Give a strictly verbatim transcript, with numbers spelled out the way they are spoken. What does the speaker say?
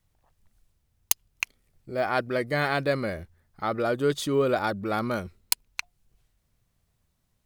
Le agble gã aɖe me, abladzotiwo le agblea me.